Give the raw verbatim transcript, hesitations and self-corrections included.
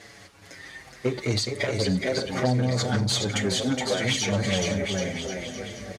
It is present that prominent answer to some question.